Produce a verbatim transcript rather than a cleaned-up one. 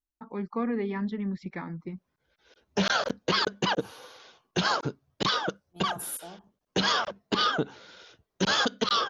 o il coro degli angeli musicanti? Minassa?